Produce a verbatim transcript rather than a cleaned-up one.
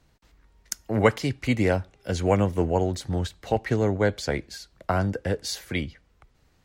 Wikipedia is one of the world's most popular websites, and it's free.